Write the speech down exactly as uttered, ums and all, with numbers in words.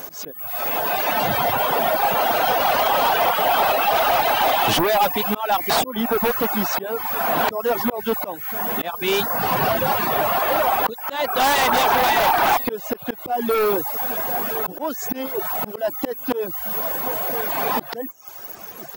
Jouer rapidement, l'arbitre solide, bon technicien, corner joueur de temps. Herbie, coup de tête, ouais, bien joué. Que cette balle brossée pour la tête d'El